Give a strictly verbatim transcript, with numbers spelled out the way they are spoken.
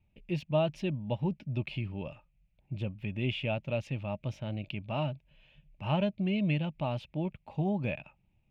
इस बात से बहुत दुखी हुआ जब विदेश यात्रा से वापस आने के बाद भारत में मेरा पासपोर्ट खो गया।